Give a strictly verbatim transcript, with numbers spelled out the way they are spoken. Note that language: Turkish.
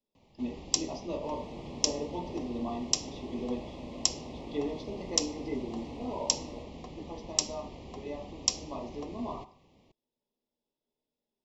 Yani aslında o robotik izledim aynı şekilde ve geliyorsa tekrar İngilizce izledim. O birkaç tane daha böyle yaptığım film var izledim ama